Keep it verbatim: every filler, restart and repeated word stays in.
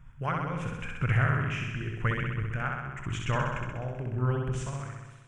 Why was it that Harry should be acquainted with that which was dark to all the world besides?